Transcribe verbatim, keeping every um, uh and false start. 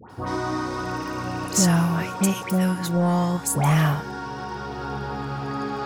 So I take those walls down